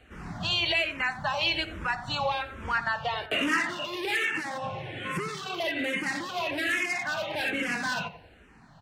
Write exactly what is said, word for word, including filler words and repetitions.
ile inastahili kupatiwa mwanadamu. Na ndugu yako si ile mmezaliwa naye au kabila lako.